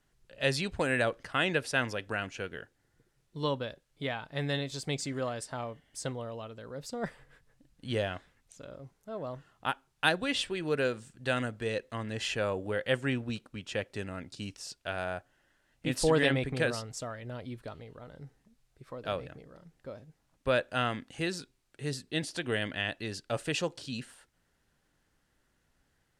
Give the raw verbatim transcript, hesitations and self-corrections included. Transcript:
as you pointed out, kind of sounds like Brown Sugar. A little bit, yeah. And then it just makes you realize how similar a lot of their riffs are. Yeah. So, oh well. I, I wish we would have done a bit on this show where every week we checked in on Keith's uh, Before Instagram they make because... me run. Sorry, not You've Got Me Running. Before they oh, make yeah. me run. Go ahead. But um, his his Instagram at is official Keith.